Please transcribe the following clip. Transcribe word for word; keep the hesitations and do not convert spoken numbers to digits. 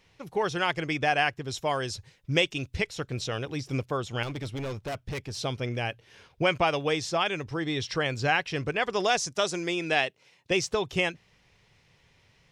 Of course, they're not going to be that active as far as making picks are concerned, at least in the first round, because we know that that pick is something that went by the wayside in a previous transaction. But nevertheless, it doesn't mean that they still can't